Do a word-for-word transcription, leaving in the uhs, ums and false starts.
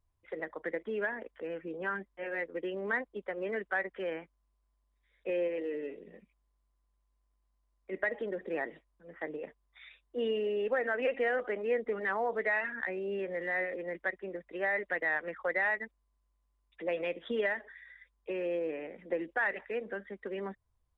la cooperativa, que es Viñón, Sever, Brinkmann, y también el parque, el, el parque industrial, donde salía. Y bueno, había quedado pendiente una obra ahí en el, en el parque industrial para mejorar la energía eh, del parque, entonces tuvimos